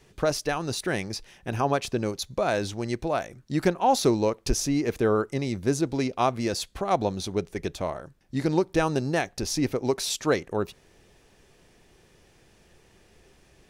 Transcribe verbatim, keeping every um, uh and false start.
press down the strings, and how much the notes buzz when you play. You can also look to see if there are any visibly obvious problems with the guitar. You can look down the neck to see if it looks straight or if